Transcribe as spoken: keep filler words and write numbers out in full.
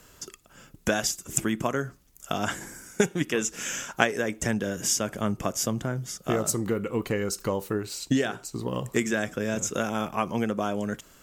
best three putter. Uh, because I, I tend to suck on putts sometimes. You uh, have some good okayest golfers. Yeah, as well. Exactly. That's yeah. uh, I'm, I'm going to buy one or two